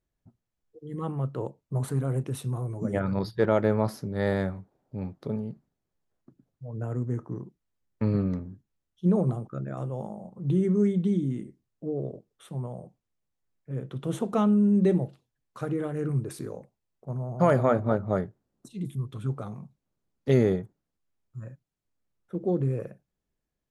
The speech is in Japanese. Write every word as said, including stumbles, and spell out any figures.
にまんまと乗せられてしまうのがいや、乗せ嫌なので、られますね。本当に。もうなるべく、うん。昨日なんかね、あの、ディーブイディー を、その、えーと、図書館でも借りられるんですよ。この、はいはいはいはい。私立の図書館、ええ。ね、そこで、